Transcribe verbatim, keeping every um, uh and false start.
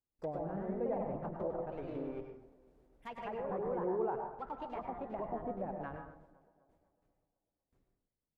ก่อนหน้านี้ก็ยังเห็นทำตัวปกติดีใครจะไปรู้ล่ะว่าเขาคิดแบบเขาคิดแบบว่าเขาคิดแบบนั้น